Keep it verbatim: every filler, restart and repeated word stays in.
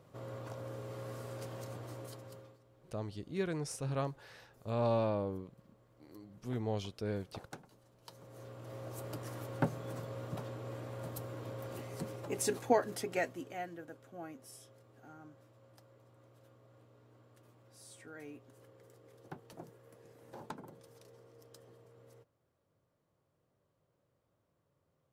Там є Ірин Інстаграм. Ви можете в тік... It's important to get the end of the points um, straight.